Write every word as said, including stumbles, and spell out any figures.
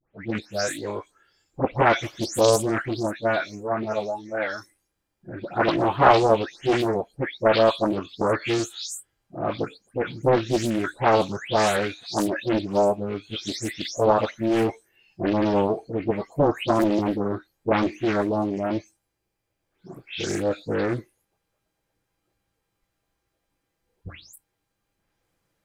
against that, you'll practice the club and things like that and run that along there. And I don't know how well the camera will pick that up on those brushes, uh, but it does give you your caliber size on the ends of all those, just in case you pull out a few, and then it'll, it'll give a corresponding number down here along them. I'll show you that there.